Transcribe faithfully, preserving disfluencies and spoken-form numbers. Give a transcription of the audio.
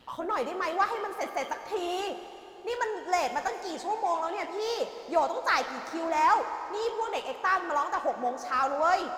เขาหน่อยได้ไหมว่าให้มันเสร็จเสร็จสักทีนี่มันเลทมาตั้งกี่ชั่วโมงแล้วเนี่ยพี่โยต้องจ่ายกี่คิวแล้วนี่พวกเด็กเอ็กต้ามาร้องแต่หกโมงเช้าเลย